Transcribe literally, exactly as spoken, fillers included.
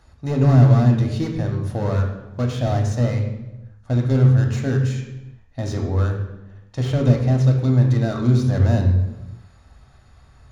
Leonora wanted to keep him for, what shall I say, for the good of her church, as it were, to show that Catholic women do not lose their men.